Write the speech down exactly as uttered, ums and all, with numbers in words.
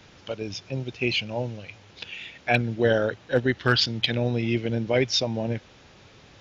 but is invitation only, and where every person can only even invite someone if